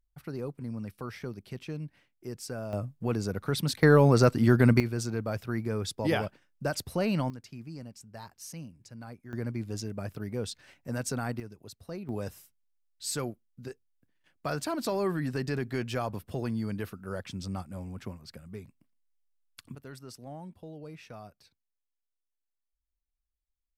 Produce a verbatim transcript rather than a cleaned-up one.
after the opening, when they first show the kitchen, it's uh, what is it? A Christmas Carol? Is that that you're going to be visited by three ghosts? Blah, yeah. blah, blah. That's playing on the T V, and it's that scene. Tonight, you're going to be visited by three ghosts, and that's an idea that was played with. So the by the time it's all over, they did a good job of pulling you in different directions and not knowing which one it was going to be. But there's this long pull away shot